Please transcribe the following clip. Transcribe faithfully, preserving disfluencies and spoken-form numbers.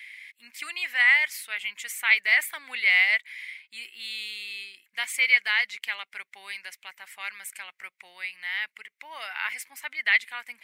Em que universo a gente sai dessa mulher e, e da seriedade que ela propõe, das plataformas que ela propõe, né? Por, pô, a responsabilidade que ela tem